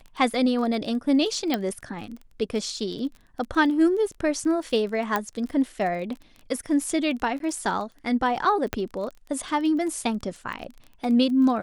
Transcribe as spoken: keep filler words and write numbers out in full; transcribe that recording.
Has anyone an inclination of this kind? Because she, upon whom this personal favor has been conferred, is considered by herself and by all the people as having been sanctified and made more